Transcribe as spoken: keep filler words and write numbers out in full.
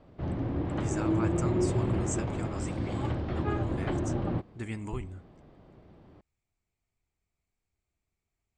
Les arbres atteints sont reconnaissables car leurs aiguilles, normalement vertes, deviennent brunes.